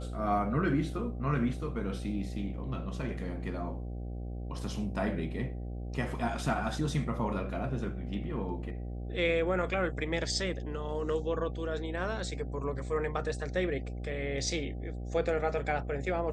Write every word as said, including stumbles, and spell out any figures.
Uh, no lo he visto, no lo he visto, pero sí, sí. Onda, no sabía que habían quedado. Ostras, un tiebreak, ¿eh? ¿Qué, o sea, ¿ha sido siempre a favor de Alcaraz desde el principio o qué? Eh, bueno, claro, el primer set no, no hubo roturas ni nada, así que por lo que fueron embates hasta el tiebreak, que sí, fue todo el rato Alcaraz por encima, vamos.